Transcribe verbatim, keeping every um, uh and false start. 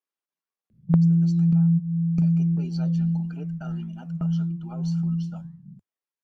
És de destacar que aquest paisatge en concret ha eliminat els actuals fons d'oli.